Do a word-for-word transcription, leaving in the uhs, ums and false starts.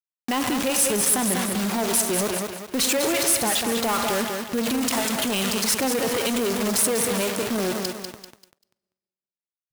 Matthew Hicks was summoned from Huddersfield. The straightway dispatch from the doctor, who in due time came to discover that the injuries were seriously made the move.